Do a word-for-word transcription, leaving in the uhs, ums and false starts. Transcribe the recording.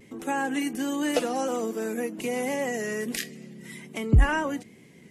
Probably do it all over again. And now it